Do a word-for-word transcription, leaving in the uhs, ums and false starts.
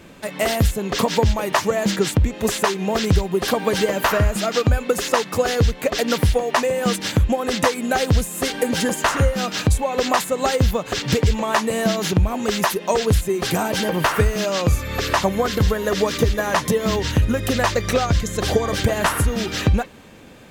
My ass and cover my trash, cause people say money don't recover that fast. I remember so clear, we cutting the four meals. Morning, day, night, was sitting just chill. Swallow my saliva, biting my nails. And mama used to always say, God never fails. I'm wondering, like, what can I do? Looking at the clock, it's a quarter past two. Not